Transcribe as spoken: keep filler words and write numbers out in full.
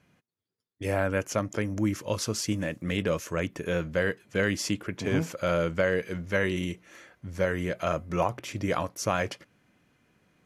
Yeah, that's something we've also seen at Madoff, right? Uh, very, very secretive, mm-hmm. uh, very, very, very uh, blocked to the outside.